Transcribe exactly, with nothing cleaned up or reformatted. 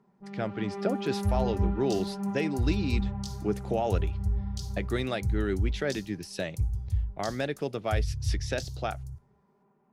companies don't just follow the rules, they lead with quality. At Greenlight Guru, we try to do the same. Our medical device success platform